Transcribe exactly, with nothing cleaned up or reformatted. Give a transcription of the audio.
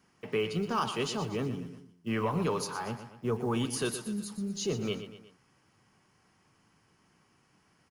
北京大学校园里，与王有才有过一次匆匆见面。